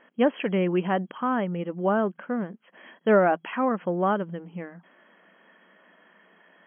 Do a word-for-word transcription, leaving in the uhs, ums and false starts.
Yesterday we had pie made of wild currants. There are a powerful lot of them here.